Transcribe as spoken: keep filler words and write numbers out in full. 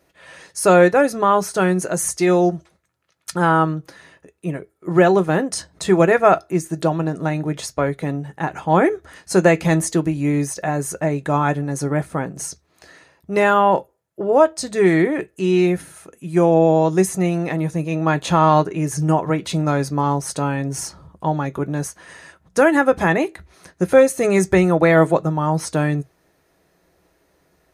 So those milestones are still, um, you know, relevant to whatever is the dominant language spoken at home. So they can still be used as a guide and as a reference. Now, what to do if you're listening and you're thinking, my child is not reaching those milestones? Oh my goodness. Don't have a panic. The first thing is being aware of what the milestones